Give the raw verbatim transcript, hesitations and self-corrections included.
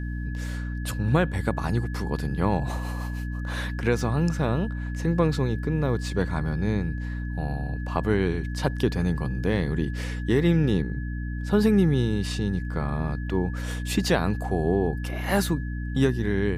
정말 배가 많이 고프거든요. 그래서 항상 생방송이 끝나고 집에 가면은 어, 밥을 찾게 되는 건데, 우리 예림님, 선생님이시니까 또 쉬지 않고 계속 이야기를